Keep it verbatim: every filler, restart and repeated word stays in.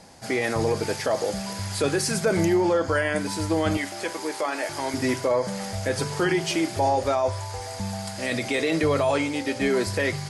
be in a little bit of trouble. So this is the Mueller brand. This is the one you typically find at Home Depot. It's a pretty cheap ball valve, and to get into it, all you need to do is take